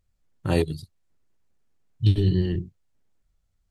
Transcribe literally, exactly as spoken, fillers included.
ايوه. م- م.